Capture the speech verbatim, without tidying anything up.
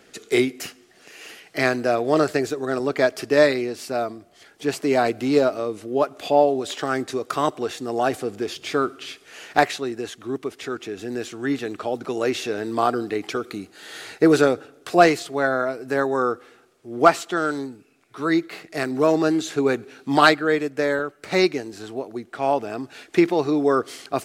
eight. And uh, one of the things that we're going to look at today is um, just the idea of what Paul was trying to accomplish in the life of this church. Actually, this group of churches in this region called Galatia in modern-day Turkey. It was a place where there were Western Greek and Romans who had migrated there. Pagans is what we'd call them. People who were